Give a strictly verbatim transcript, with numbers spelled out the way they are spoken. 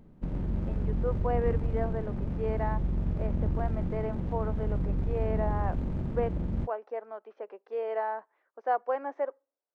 En YouTube puede ver videos de lo que quiera, eh, se puede meter en foros de lo que quiera, ver cualquier noticia que quiera. O sea, pueden hacer